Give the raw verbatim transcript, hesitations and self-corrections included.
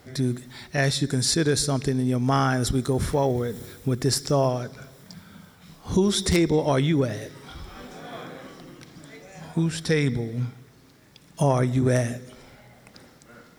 To ask you to consider something in your mind as we go forward with this thought. Whose table are you at? Whose table are you at?